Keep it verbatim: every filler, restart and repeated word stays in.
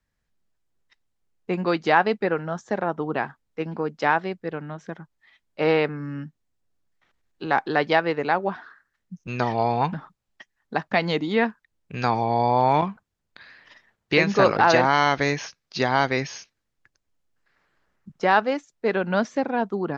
Tengo llave, pero no cerradura. Tengo llave, pero no cerradura. la, la llave del agua. No, No. Las cañerías. no. Tengo, Piénsalo, a ver, llaves, llaves. llaves, pero no cerradura.